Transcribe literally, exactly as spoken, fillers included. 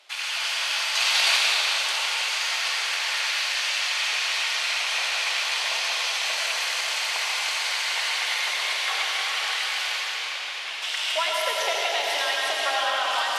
Once the chicken is nice and brown on one